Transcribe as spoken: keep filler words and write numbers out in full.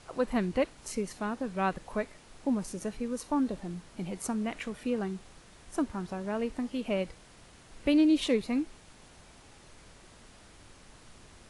With him, Dick, says father, rather quick, almost as if he was fond of him, and had some natural feeling. Sometimes I really think he had. Been any shooting?